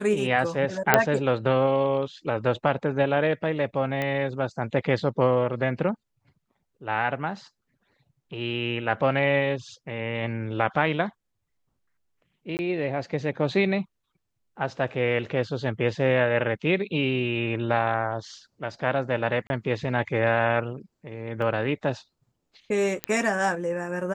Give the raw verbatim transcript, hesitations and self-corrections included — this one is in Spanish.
Y rico, de haces, verdad haces que los dos, las dos partes de la arepa y le pones bastante queso por dentro, la armas y la pones en la paila y dejas que se cocine hasta que el queso se empiece a derretir y las, las caras de la arepa empiecen a quedar eh, doraditas. qué, qué agradable, la verdad.